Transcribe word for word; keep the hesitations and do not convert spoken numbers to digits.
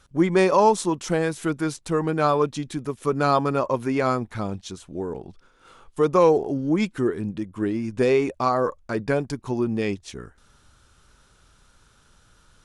We may also transfer this terminology to the phenomena of the unconscious world, for though weaker in degree, they are identical in nature.